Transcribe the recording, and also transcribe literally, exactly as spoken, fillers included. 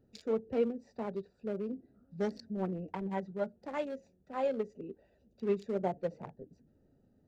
Short payments started flowing this morning and has worked tires- tirelessly to ensure that this happens.